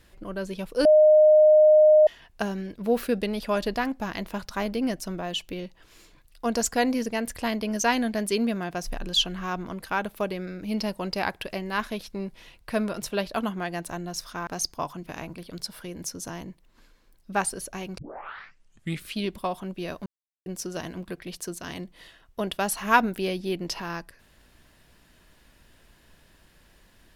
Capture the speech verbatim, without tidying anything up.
oder sich auf ähm, wofür bin ich heute dankbar? Einfach drei Dinge zum Beispiel. Und das können diese ganz kleinen Dinge sein und dann sehen wir mal, was wir alles schon haben. Und gerade vor dem Hintergrund der aktuellen Nachrichten können wir uns vielleicht auch nochmal ganz anders fragen, was brauchen wir eigentlich, um zufrieden zu sein? Was ist eigentlich, wie viel brauchen wir, um zufrieden zu sein, um glücklich zu sein? Und was haben wir jeden Tag?